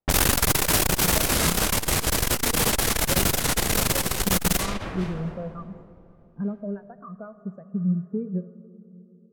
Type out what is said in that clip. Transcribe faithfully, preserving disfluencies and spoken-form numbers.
Alors qu'on l'attaque encore sur sa crédibilité, je